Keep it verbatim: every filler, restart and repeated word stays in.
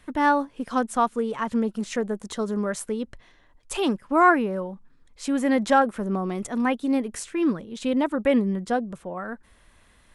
Belle, he called softly after making sure that the children were asleep. Tink, where are you? She was in a jug for the moment and liking it extremely. She had never been in a jug before.